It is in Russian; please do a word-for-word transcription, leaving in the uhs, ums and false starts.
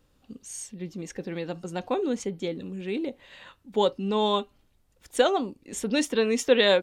с людьми, с которыми я там познакомилась отдельно, мы жили, вот, но в целом, с одной стороны, история